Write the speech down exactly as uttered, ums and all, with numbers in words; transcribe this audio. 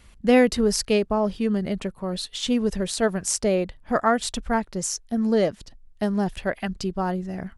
There, to escape all human intercourse, she with her servants stayed, her arts to practice, and lived, and left her empty body there.